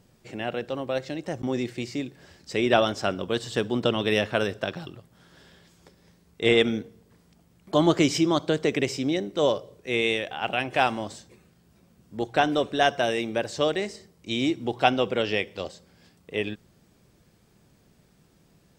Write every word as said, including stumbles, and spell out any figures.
Generar retorno para el accionista es muy difícil seguir avanzando, por eso ese punto no quería dejar de destacarlo. Eh, ¿Cómo es que hicimos todo este crecimiento? Eh, arrancamos buscando plata de inversores y buscando proyectos. El